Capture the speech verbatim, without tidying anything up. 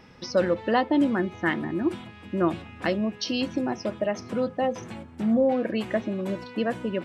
solo plátano y manzana, ¿no? No, hay muchísimas otras frutas muy ricas y muy nutritivas que yo